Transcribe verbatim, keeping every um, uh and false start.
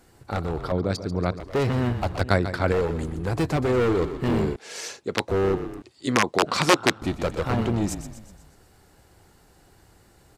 あの顔出してもらって、うん、あったかいカレーをみんなで食べようよっていう、うん、やっぱこう今こう家族って言ったって本当に